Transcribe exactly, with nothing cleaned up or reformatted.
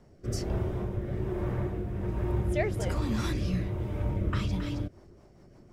Seriously. What's going on here?